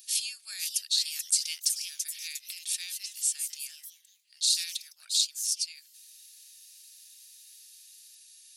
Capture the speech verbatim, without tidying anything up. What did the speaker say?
A few words which she accidentally overheard confirmed this idea and showed her what she must do.